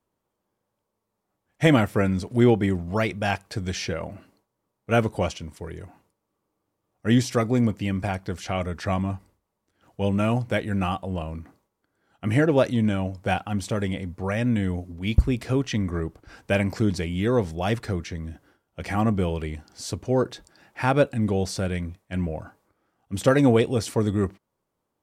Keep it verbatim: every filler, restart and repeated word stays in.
Hey, my friends, we will be right back to the show. But I have a question for you. Are you struggling with the impact of childhood trauma? Well, know that you're not alone. I'm here to let you know that I'm starting a brand new weekly coaching group that includes a year of life coaching, accountability, support, habit and goal setting, and more. I'm starting a waitlist for the group